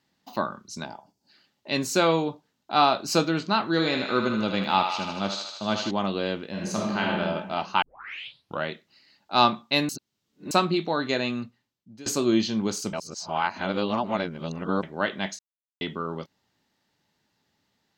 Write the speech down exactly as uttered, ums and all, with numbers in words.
firms now. And so uh, so there's not really an urban living option unless unless you want to live in some kind of a, a high, right? Um, and some people are getting disillusioned with some. Oh, I don't want to live in a right next to a neighbor with